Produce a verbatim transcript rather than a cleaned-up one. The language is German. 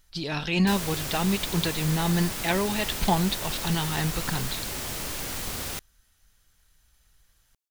Die Arena wurde damit unter dem Namen Arrowhead Pond of Anaheim bekannt.